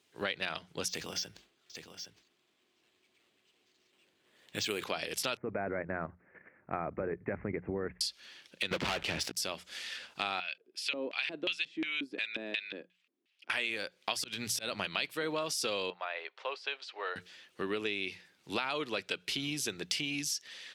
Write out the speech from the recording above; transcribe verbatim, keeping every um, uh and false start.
right now. Let's take a listen. Let's take a listen. It's really quiet. It's not so bad right now, uh, but it definitely gets worse in the podcast itself. Uh, so I had those issues, and then I uh, also didn't set up my mic very well, so my plosives were were really loud, like the P's and the T's.